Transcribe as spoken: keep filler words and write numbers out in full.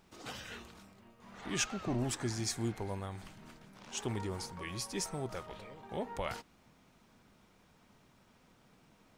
Видишь, кукурузка здесь выпала нам. Что мы делаем с тобой? Естественно, вот так вот. Опа.